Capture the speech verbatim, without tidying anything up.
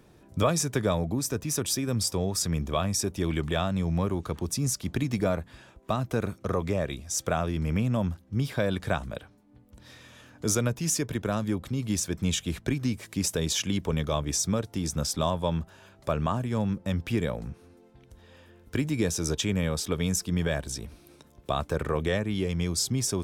dvajsetega avgusta tisoč sedemsto osemindvajset je v Ljubljani umrl kapucinski pridigar pater Rogeri s pravim imenom Mihael Kramer. Za natis je pripravil knjigi svetniških pridig, ki sta izšli po njegovi smrti z naslovom Palmarium Empireum. Pridige se začenjajo s slovenskimi verzi. Pater Rogeri je imel smisel